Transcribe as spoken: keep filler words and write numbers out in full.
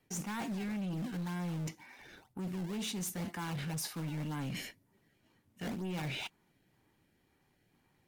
Is that yearning aligned with the wishes that God has for your life? That we are